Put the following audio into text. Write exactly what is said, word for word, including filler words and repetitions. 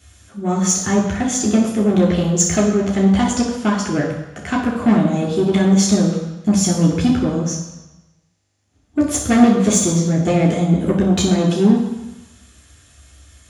Whilst I pressed against the window panes covered with fantastic frostwork, the copper corn I had heated on the stove, and so made peepholes. What splendid vistas were there then opened to my view!